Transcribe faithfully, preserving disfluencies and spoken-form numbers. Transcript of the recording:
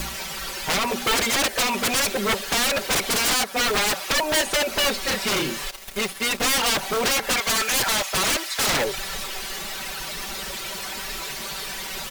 हम कोरियर कंपनीक भुगतान प्रक्रिया सँ वास्तव में संतुष्ट छी। ई सीधा आ पूरा करबा में आसान छै।